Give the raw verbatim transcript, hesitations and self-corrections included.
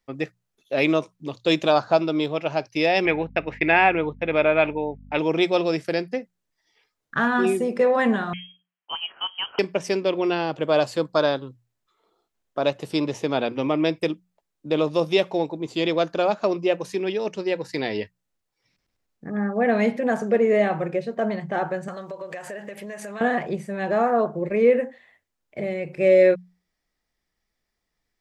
ahí no, no estoy trabajando en mis otras actividades, me gusta cocinar, me gusta preparar algo, algo rico, algo diferente. Ah, y sí, qué bueno. Siempre haciendo alguna preparación para, el, para este fin de semana. Normalmente de los dos días, como mi señora igual trabaja, un día cocino yo, otro día cocina ella. Ah, bueno, me diste una súper idea, porque yo también estaba pensando un poco qué hacer este fin de semana y se me acaba de ocurrir eh, que